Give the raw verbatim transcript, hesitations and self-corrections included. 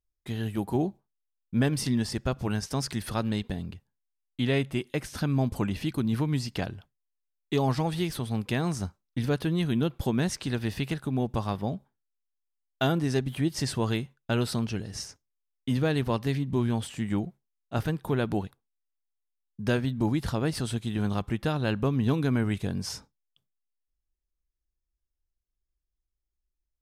Yoko, même s'il ne sait pas pour l'instant ce qu'il fera de Mei Peng. Il a été extrêmement prolifique au niveau musical. Et en janvier soixante-quinze, il va tenir une autre promesse qu'il avait fait quelques mois auparavant à un des habitués de ses soirées à Los Angeles. Il va aller voir David Bowie en studio afin de collaborer. David Bowie travaille sur ce qui deviendra plus tard l'album Young Americans.